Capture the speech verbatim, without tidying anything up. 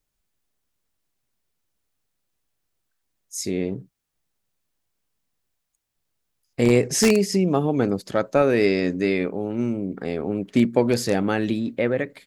Sí. Eh, sí, sí, más o menos. Trata de, de un, eh, un tipo que se llama Lee Everett.